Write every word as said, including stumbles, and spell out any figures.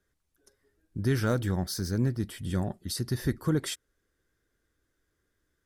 Déjà durant ses années d'étudiant, il s'était fait collectionneur.